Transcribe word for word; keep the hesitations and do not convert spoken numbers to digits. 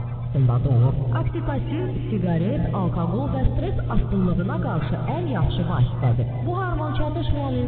Bunda doğur. Oksitosin, sigaret, alkoqol və stress asıllığına qarşı ən yaxşı vasitədir. Bu hormon çatışmalı